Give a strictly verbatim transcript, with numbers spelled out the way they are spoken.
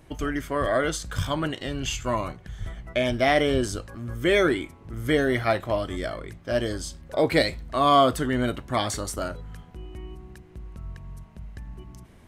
thirty-four artists coming in strong, and that is very, very high quality yaoi. That is okay. Oh, it took me a minute to process that.